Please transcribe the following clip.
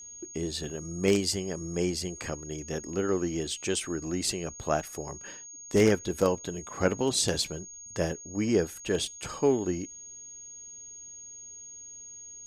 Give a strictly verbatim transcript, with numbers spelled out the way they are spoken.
is an amazing, amazing company that literally is just releasing a platform. They have developed an incredible assessment that we have just totally